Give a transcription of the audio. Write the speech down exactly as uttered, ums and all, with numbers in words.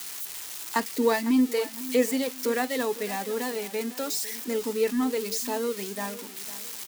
Actualmente es directora de la operadora de eventos del Gobierno del Estado de Hidalgo.